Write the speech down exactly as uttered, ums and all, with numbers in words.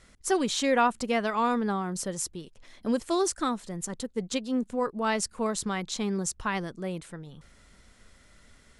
So we sheered off together arm in arm, so to speak, and with fullest confidence I took the jigging thwartwise course my chainless pilot laid for me.